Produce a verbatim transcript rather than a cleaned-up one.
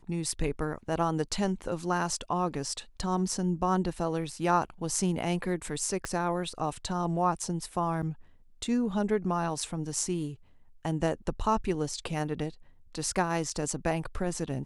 newspaper that on the tenth of last August, Thompson Bondifeller's yacht was seen anchored for six hours off Tom Watson's farm, two hundred miles from the sea, and that the populist candidate, disguised as a bank president,